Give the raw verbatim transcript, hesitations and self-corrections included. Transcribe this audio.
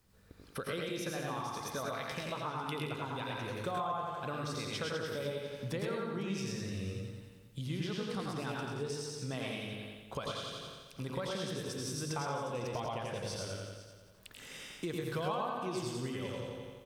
For atheists and agnostics, they're like, I can't behind, get behind the idea of God. I don't understand church or faith. Their reasoning usually comes down to this main question. And the question is this. This is the title of today's podcast episode. If God is real,